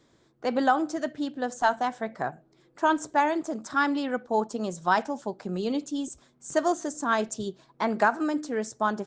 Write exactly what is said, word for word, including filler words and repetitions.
They belong to the people of South Africa. Transparent and timely reporting is vital for communities, civil society, and government to respond